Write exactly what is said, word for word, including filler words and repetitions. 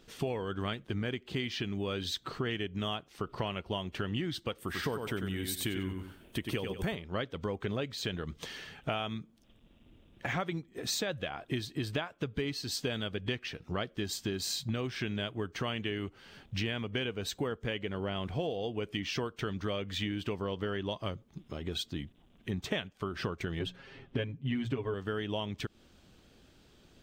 forward, right, the medication was created not for chronic long-term use, but for, for short-term, short-term use, use to, to, to, to kill, kill the pain, right, the broken leg syndrome. Um, having said that, is is that the basis then of addiction, right? This this notion that we're trying to jam a bit of a square peg in a round hole with these short-term drugs used over a very long, uh, I guess the intent for short-term use, then used over a very long term.